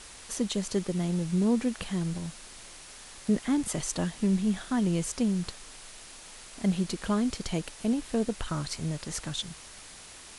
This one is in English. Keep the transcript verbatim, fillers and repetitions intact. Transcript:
suggested the name of Mildred Campbell, an ancestor whom he highly esteemed, and he declined to take any further part in the discussion.